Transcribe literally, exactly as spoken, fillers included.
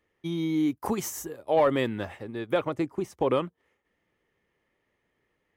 i Quiz Armin. Välkommen till Quizpodden.